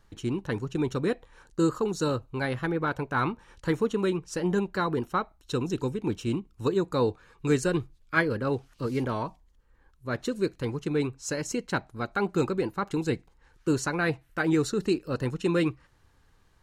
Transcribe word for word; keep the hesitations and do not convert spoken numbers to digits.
chín Thành phố Hồ Chí Minh cho biết, từ không giờ ngày hai mươi ba tháng tám, Thành phố Hồ Chí Minh sẽ nâng cao biện pháp chống dịch covid mười chín với yêu cầu người dân ai ở đâu ở yên đó. Và trước việc Thành phố Hồ Chí Minh sẽ siết chặt và tăng cường các biện pháp chống dịch, từ sáng nay tại nhiều siêu thị ở Thành phố Hồ Chí Minh